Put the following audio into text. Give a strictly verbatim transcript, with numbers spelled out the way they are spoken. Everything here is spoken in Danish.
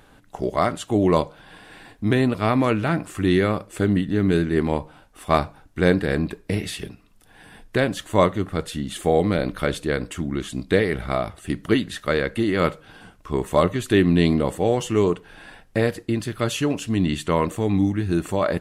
koranskoler, men rammer langt flere familiemedlemmer fra blandt andet Asien. Dansk Folkepartis formand Kristian Thulesen Dahl har febrilsk reageret på folkestemningen og foreslået, at integrationsministeren får mulighed for at